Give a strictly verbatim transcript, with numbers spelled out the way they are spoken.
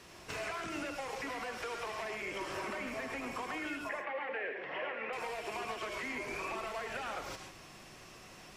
Tan deportivamente otro país, veinticinco mil catalanes se han dado las manos aquí para bailar.